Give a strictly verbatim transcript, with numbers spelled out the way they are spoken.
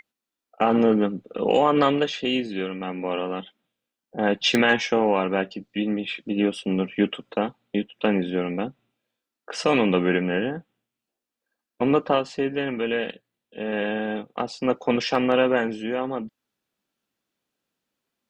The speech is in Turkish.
Anladım. O anlamda şey izliyorum ben bu aralar. Ee, Çimen Show var, belki bilmiş biliyorsundur, YouTube'da. YouTube'dan izliyorum ben. Kısa onun da bölümleri. Onu da tavsiye ederim, böyle e, aslında konuşanlara benziyor ama